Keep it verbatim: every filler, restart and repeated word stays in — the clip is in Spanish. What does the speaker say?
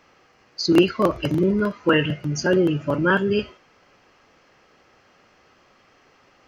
Su hijo Edmundo fue el responsable de informarle